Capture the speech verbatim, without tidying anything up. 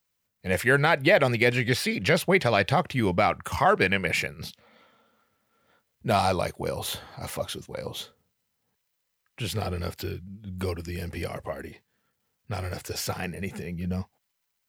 And if you're not yet on the edge of your seat, just wait till I talk to you about carbon emissions. No, I like whales. I fucks with whales. Just not enough to go to the N P R party. Not enough to sign anything, you know?